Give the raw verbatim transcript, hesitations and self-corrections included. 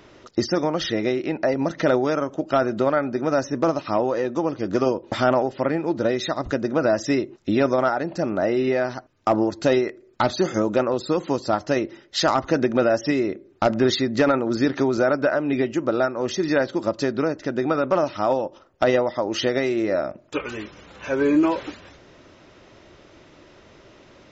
isagoona sheegay in ay mar kale weerar ku qaadi doonaan degmadaasi Balad Xaawo ee gobolka Gado waxaana uu fariin u diray shacabka degmadaasi iyadoona arintan ay abuurtay cabsi xoogan oo soo food saartay shacabka degmadaasi Cabdirashiid Janan wasiirka wasaaradda amniga Jubbaland oo shir jiraad ku qabtay duleedka degmada Balad Xaawo ayaa waxa uu sheegay habeeno